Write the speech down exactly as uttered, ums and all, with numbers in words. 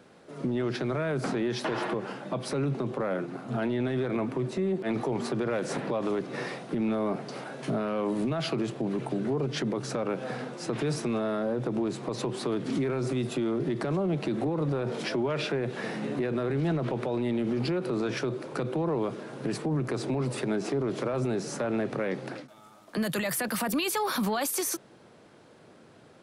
Мне очень нравится, я считаю, что абсолютно правильно. Они на верном пути. Военком собирается вкладывать именно э, в нашу республику, в город Чебоксары. Соответственно, это будет способствовать и развитию экономики города Чувашии, и одновременно пополнению бюджета, за счет которого республика сможет финансировать разные социальные проекты. Анатолий Аксаков отметил, власти...